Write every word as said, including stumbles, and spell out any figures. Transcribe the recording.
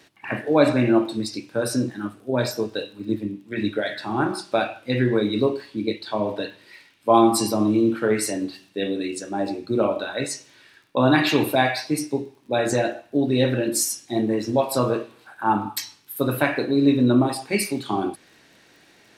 have always been an optimistic person, and I've always thought that we live in really great times, but everywhere you look, you get told that violence is on the increase and there were these amazing good old days. Well, in actual fact, this book lays out all the evidence, and there's lots of it, um, for the fact that we live in the most peaceful times.